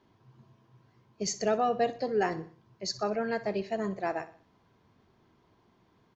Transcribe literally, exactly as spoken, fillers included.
Es troba obert tot l'any, es cobra una tarifa d'entrada.